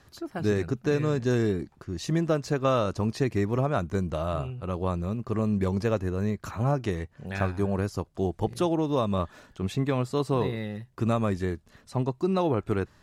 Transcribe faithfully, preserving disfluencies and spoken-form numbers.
사실은. 네, 그때는 네. 이제 그 시민단체가 정치에 개입을 하면 안 된다라고 음. 하는 그런 명제가 대단히 강하게 작용을 했었고 아. 법적으로도 아마 좀 신경을 써서 네. 그나마 이제 선거 끝나고 발표를